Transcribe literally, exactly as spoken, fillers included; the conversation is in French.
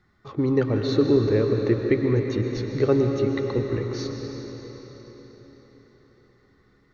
Minéral secondaire des pegmatites granitiques complexes.